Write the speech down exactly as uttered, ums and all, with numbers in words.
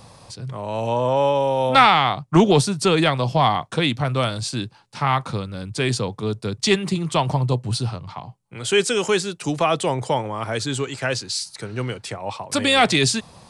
哦，那如果是这样的话，可以判断的是，他可能这一首歌的监听状况都不是很好。嗯，所以这个会是突发状况吗？还是说一开始可能就没有调好？这边要解释，